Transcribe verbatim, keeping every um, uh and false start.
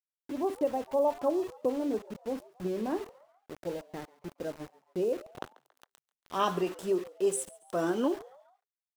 E você vai colocar um pano aqui por cima. Vou colocar aqui para você. Abre aqui esse pano.